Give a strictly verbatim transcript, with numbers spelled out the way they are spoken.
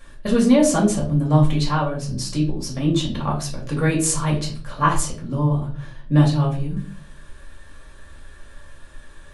It was near sunset when the lofty towers and steeples of ancient Oxford, the great site of classic law, met our view.